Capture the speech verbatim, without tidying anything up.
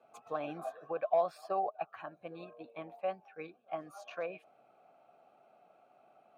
Planes would also accompany the infantry and strafe